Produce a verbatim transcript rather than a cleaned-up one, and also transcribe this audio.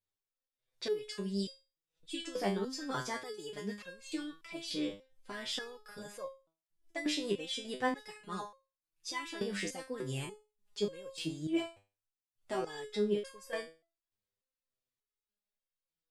正月初一，居住在农村老家的李文的堂兄开始发烧咳嗽，当时以为是一般的感冒，加上又是在过年，就没有去医院。到了正月初三，